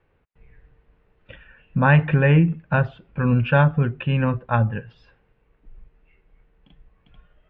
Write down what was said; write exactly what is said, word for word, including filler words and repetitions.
Mike Leigh ha pronunciato il keynote address.